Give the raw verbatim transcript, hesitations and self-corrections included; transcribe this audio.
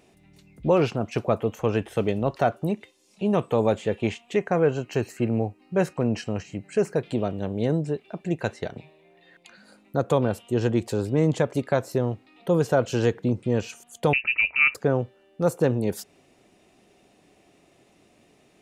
Możesz na przykład otworzyć sobie notatnik i notować jakieś ciekawe rzeczy z filmu bez konieczności przeskakiwania między aplikacjami. Natomiast jeżeli chcesz zmienić aplikację, to wystarczy, że klikniesz w tą, następnie w